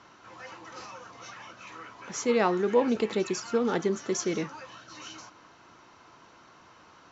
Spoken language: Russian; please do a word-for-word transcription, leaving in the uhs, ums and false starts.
сериал любовники третий сезон одиннадцатая серия